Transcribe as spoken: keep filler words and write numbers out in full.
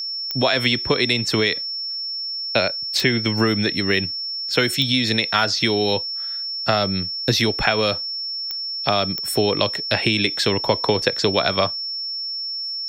whatever you're putting into it uh, to the room that you're in. So if you're using it as your um, as your power um, for like a Helix or a Quad Cortex or whatever,